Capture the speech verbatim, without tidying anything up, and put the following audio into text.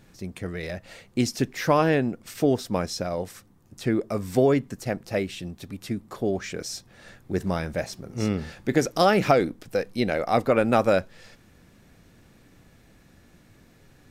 in Korea is to try and force myself to avoid the temptation to be too cautious with my investments. Mm. Because I hope that, you know, I've got another